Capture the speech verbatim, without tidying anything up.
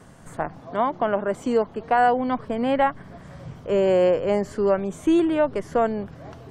¿no? Con los residuos que cada uno genera eh, en su domicilio, que son